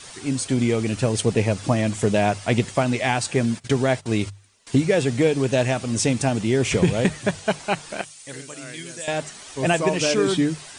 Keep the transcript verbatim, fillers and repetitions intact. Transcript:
in studio, going to tell us what they have planned for that. I get to finally ask him directly. You guys are good with that happening at the same time at the air show, right? Everybody knew that. We'll and I've been assured